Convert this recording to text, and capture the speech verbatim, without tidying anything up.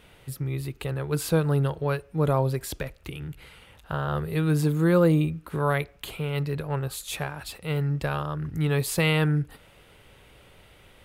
his music, and it was certainly not what, what I was expecting. Um, it was a really great, candid, honest chat, and um, you know, Sam